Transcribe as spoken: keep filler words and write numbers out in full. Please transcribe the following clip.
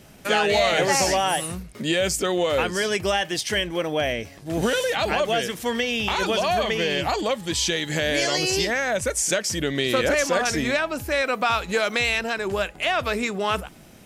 There was. There was a lot. Mm-hmm. Yes, there was. I'm really glad this trend went away. Really? I love it. It wasn't for me. I it wasn't love for me. It. I love the shaved head. Really? Was, yes, that's sexy to me. So, that's Tamar, sexy. Honey, you ever said about your man, honey, whatever he wants,